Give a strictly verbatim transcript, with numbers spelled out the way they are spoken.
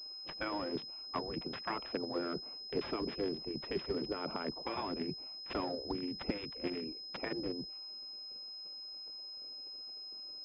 So is a reconstruction where the assumption is the tissue is not high quality, so we take a tendon